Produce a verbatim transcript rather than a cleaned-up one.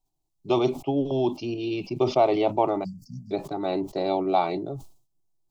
dove tu ti, ti puoi fare gli abbonamenti direttamente online